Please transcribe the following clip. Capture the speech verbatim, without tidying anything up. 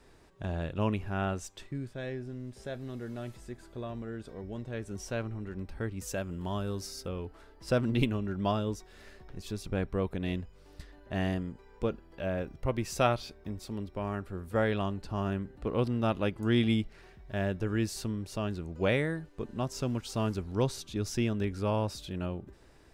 Uh, it only has two thousand seven hundred ninety-six kilometers or one thousand seven hundred thirty-seven miles, so seventeen hundred miles. It's just about broken in. Um, but uh, probably sat in someone's barn for a very long time. But other than that, like really, uh, there is some signs of wear, but not so much signs of rust. You'll see on the exhaust, you know,